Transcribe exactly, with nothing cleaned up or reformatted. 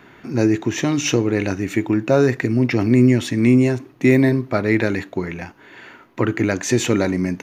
la discusión sobre las dificultades que muchos niños y niñas tienen para ir a la escuela, porque el acceso a la alimentación